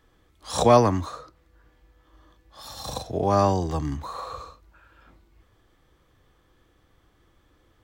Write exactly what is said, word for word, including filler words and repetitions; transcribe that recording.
Хваламх, хваламх.